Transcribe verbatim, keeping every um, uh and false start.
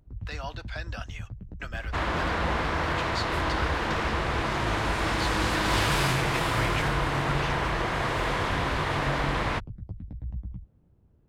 They all depend on you, no matter the weather, emergency, time of day.